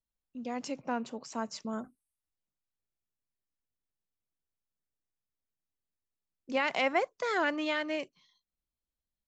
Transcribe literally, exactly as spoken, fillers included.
Gerçekten çok saçma. Ya evet de hani yani